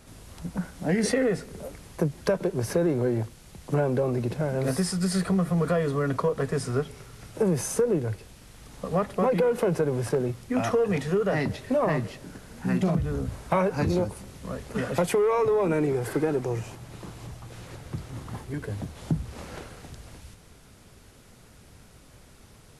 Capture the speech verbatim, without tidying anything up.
Are you serious? The, that bit was silly where you rammed on the guitar. Yeah, this is this is coming from a guy who's wearing a coat like this, is it? It was silly, like. What? what My girlfriend said it was silly. You uh, told me to do that. Hedge. No. Hedge. Hedge. You told me to do that. Uh, Hedge. No. Right. Yeah. Actually, we're all the one anyway. Forget about it. You can.